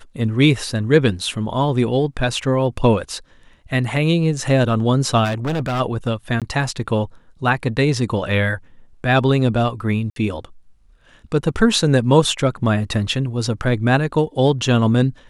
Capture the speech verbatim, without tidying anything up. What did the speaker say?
in wreaths and ribbons from all the old pastoral poets, and hanging his head on one side went about with a fantastical, lackadaisical air, babbling about green field. But the person that most struck my attention was a pragmatical old gentleman